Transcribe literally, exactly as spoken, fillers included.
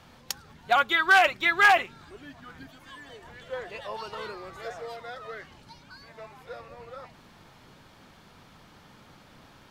Y'all get ready, get ready. They overloaded one side. Let's go on that way. See number seven over there.